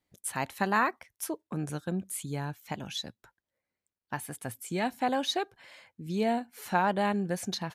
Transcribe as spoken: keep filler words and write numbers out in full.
Zeitverlag zu unserem Z I A Fellowship. Was ist das Z I A Fellowship? Wir fördern Wissenschaft